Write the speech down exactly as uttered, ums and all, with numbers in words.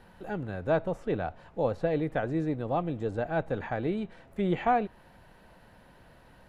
الأمن ذات الصلة ووسائل تعزيز نظام الجزاءات الحالي في حال